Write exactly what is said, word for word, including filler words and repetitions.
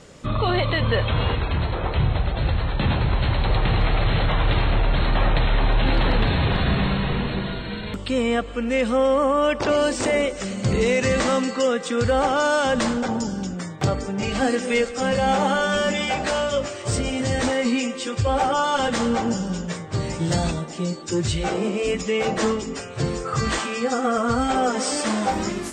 කොහෙටද? के अपने होठों से तेरे गम को चुरा लूं, अपनी हर बेकरारी को सीने नहीं छुपा लूं, लाके तुझे दे दूं खुशियाँ।